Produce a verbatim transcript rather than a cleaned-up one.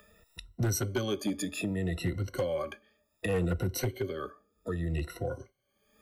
this ability to communicate with God in a particular or unique form.